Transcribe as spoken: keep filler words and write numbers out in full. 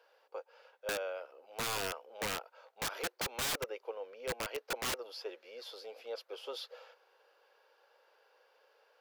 uma, uma, uma retomada da economia, uma retomada dos serviços, enfim, as pessoas